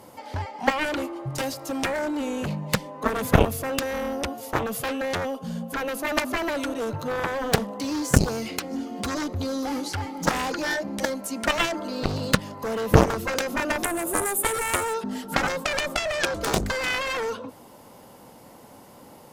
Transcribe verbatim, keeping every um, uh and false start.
Money, testimony. Gotta follow, follow, follow, follow, follow, follow, follow you they go. This year, good news, giant plenty bowling. Gotta follow, follow, follow, follow, follow, follow, follow, follow, follow you they go.